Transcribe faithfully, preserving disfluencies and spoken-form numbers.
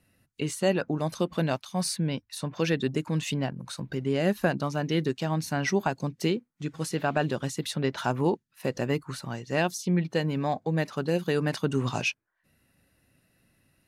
et celle où l'entrepreneur transmet son projet de décompte final, donc son P D F, dans un délai de quarante-cinq jours à compter du procès-verbal de réception des travaux, fait avec ou sans réserve, simultanément au maître d'œuvre et au maître d'ouvrage.